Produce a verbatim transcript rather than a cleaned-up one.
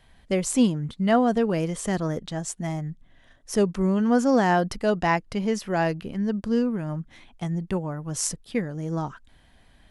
There seemed no other way to settle it just then, so Bruin was allowed to go back to his rug in the blue room, and the door was securely locked.